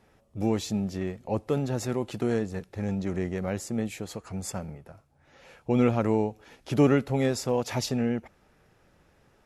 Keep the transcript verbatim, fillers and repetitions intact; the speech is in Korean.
무엇인지 어떤 자세로 기도해야 되는지 우리에게 말씀해 주셔서 감사합니다. 오늘 하루 기도를 통해서 자신을